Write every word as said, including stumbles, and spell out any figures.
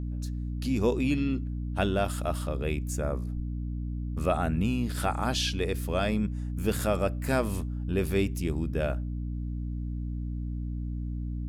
כי הואיל הלך אחרי צו. ואני חעש לאפרים, וחרקב לבית יהודה.